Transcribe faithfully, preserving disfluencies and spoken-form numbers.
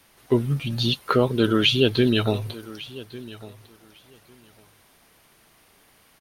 Au bout dudit corps de logis à demi ronde